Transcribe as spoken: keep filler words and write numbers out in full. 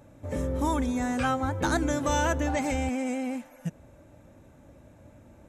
होनियां लावां धन्नवाद वे।